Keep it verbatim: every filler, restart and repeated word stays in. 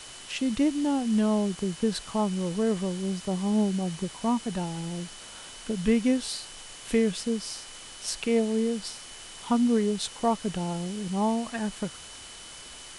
She did not know that this Congo River was the home of the crocodile, the biggest, fiercest, scariest, hungriest crocodile in all Africa.